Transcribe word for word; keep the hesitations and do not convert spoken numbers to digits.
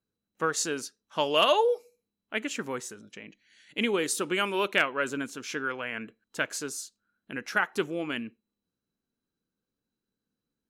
versus hello? I guess your voice doesn't change. Anyways, so be on the lookout, residents of Sugar Land, Texas. An attractive woman